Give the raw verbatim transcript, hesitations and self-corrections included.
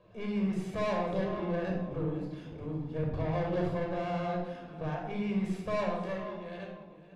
ایستاده امروز روی پای خودت و ایستاده